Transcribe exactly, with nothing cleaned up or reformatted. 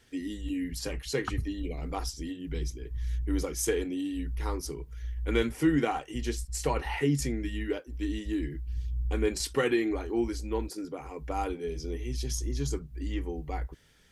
the E U sec secretary of the E U, like ambassador to the E U basically, who was like sitting in the E U council. And then through that, he just started hating the, U the E U and then spreading like all this nonsense about how bad it is. And he's just, he's just an evil back.